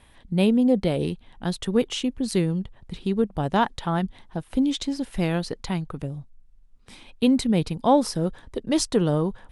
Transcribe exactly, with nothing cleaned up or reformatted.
naming a day as to which she presumed that he would by that time have finished his affairs at Tankerville, intimating also that Mister Lowe